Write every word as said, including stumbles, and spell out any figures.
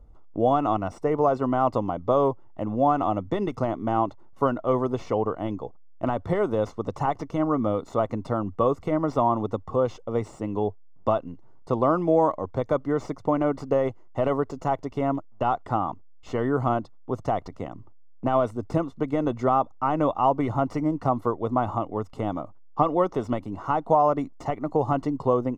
one on a stabilizer mount on my bow, and one on a bendy clamp mount for an over-the-shoulder angle. And I pair this with a Tactacam remote so I can turn both cameras on with the push of a single button. To learn more or pick up your six point oh today, head over to Tactacam dot com. Share your hunt with Tactacam. Now, as the temps begin to drop, I know I'll be hunting in comfort with my Huntworth camo. Huntworth is making high-quality, technical hunting clothing